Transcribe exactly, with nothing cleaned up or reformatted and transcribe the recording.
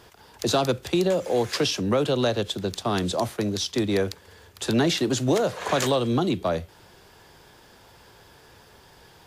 is either Peter or Tristram wrote a letter to the Times offering the studio to the nation. It was worth quite a lot of money by